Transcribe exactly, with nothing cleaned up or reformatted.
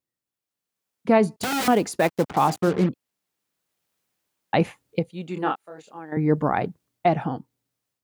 Guys, do not expect to prosper in life if you do not first honor your bride at home.